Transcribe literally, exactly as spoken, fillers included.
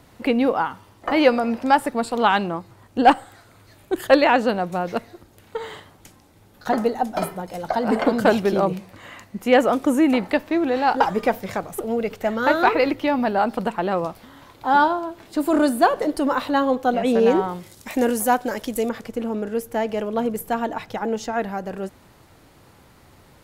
ممكن يوقع. هي متماسك ما شاء الله عنه. لا خليه على جنب هذا. قلب الاب قصدك؟ لا قلب الام. قلب الام. امتياز انقذيني، بكفي ولا لا؟ لا بكفي خلص امورك تمام. هيك احرق لك اياهم هلا نفضح على الهواء. اه شوفوا الرزات انتم ما احلاهم طالعين. احنا رزاتنا اكيد زي ما حكيت لهم الرز تايجر، والله بيستاهل احكي عنه شعر هذا الرز.